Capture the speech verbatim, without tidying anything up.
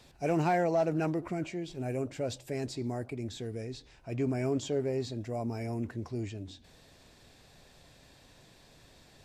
I don't hire a lot of number crunchers, and I don't trust fancy marketing surveys. I do my own surveys and draw my own conclusions.